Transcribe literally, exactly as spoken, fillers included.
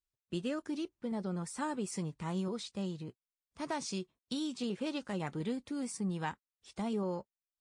ビデオクリップなどのサービスに対応している。ただし、イージーフェリカや Bluetooth には非対応。